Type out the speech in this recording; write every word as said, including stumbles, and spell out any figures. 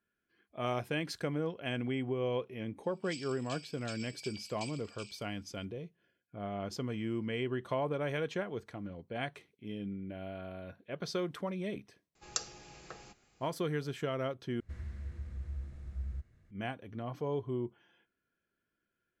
Uh, thanks, Camille, and we will incorporate your remarks in our next installment of Herp Science Sunday. Uh, some of you may recall that I had a chat with Camille back in uh, episode twenty-eight. Also, here's a shout out to Matt Agnolfo, who